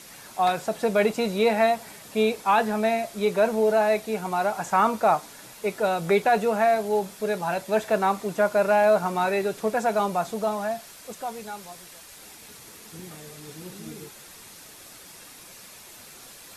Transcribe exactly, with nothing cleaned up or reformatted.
और सबसे बड़ी चीज़ ये है कि आज हमें ये गर्व हो रहा है कि हमारा असम का एक बेटा जो है वो पूरे भारतवर्ष का नाम ऊंचा कर रहा है और हमारे जो छोटा सा गांव बासु गांव है उसका भी नाम बहुत ऊंचा है।